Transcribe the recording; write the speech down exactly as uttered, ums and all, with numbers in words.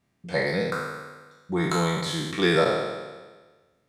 paint. We're going to play that